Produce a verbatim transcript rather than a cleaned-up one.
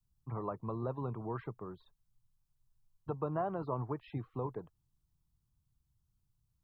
her like malevolent worshippers. The bananas on which she floated